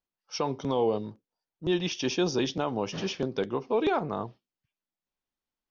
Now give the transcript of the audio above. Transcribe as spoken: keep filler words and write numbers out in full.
Chrząknąłem: — Mieliście się zejść na moście świętego Floriana.